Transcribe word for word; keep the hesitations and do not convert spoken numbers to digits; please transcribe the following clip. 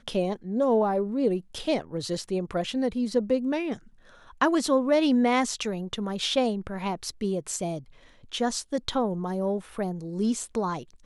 can't, no, I really can't resist the impression that he's a big man." I was already mastering, to my shame perhaps be it said, just the tone my old friend least liked,